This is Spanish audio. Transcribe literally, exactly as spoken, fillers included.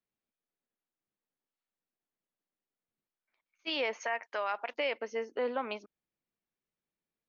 Sí, exacto. Aparte, pues es, es lo mismo.